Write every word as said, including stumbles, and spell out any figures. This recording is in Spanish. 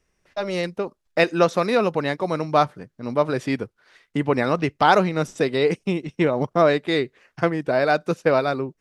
el- los sonidos los ponían como en un bafle, en un baflecito, y ponían los disparos y no sé qué, y, y vamos a ver que a mitad del acto se va la luz.